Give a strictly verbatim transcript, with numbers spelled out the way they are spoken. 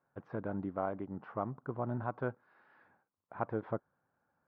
als er dann die Wahl gegen Trump gewonnen hatte, hatte